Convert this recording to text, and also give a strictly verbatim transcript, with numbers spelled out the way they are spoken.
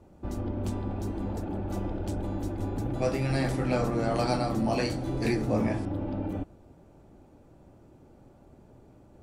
பார்த்தீங்கன்னா என் ஃப்ரெண்டில் ஒரு அழகான ஒரு மலை தெரியுது பாருங்க.